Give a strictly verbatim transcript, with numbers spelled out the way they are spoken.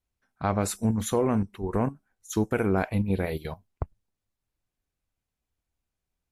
Havas unusolan turon super la enirejo.